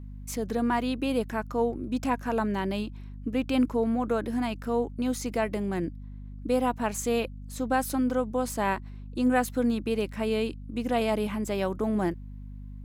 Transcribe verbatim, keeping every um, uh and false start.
सोद्रोमारि बेरेखाखौ बिथा खालामनानै ब्रिटेइनखौ मदद होनायखौ नेवसिगारदोंमोन, बेराफारसे सुभाष चन्द्र बसआ इंराजफोरनि बेरेखायै बिग्रायारि हानजायाव दंमोन।